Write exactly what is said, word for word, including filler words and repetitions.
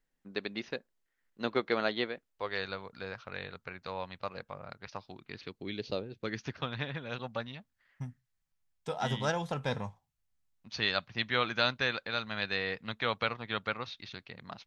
independice. No creo que me la lleve, porque le, le dejaré el perrito a mi padre para que, está, ju- que se jubile, ¿sabes? Para que esté con él, la compañía. Tu- ¿A tu padre Y le gusta el perro? sí, al principio literalmente era el meme de no quiero perros, no quiero perros, y soy el que más